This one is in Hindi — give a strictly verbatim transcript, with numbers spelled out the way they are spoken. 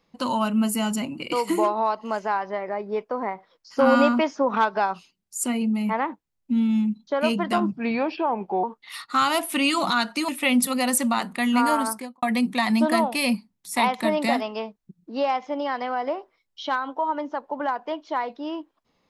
तो और मजे आ जाएंगे। तो बहुत मजा आ जाएगा, ये तो है। सोने हाँ, पे सुहागा। सही में। है ना। हम्म। चलो फिर तुम एकदम। फ्री हो शाम को? हाँ, मैं फ्री हूँ, आती हूँ, फ्रेंड्स वगैरह से बात कर लेंगे और हाँ। उसके अकॉर्डिंग प्लानिंग सुनो, करके सेट ऐसे नहीं करते हैं। करेंगे, ये ऐसे नहीं आने वाले। शाम को हम इन सबको बुलाते हैं, एक चाय की